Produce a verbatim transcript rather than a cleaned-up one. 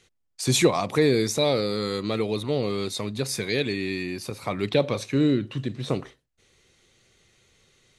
C'est sûr. Après, ça, euh, malheureusement, euh, ça veut dire c'est réel et ça sera le cas parce que tout est plus simple.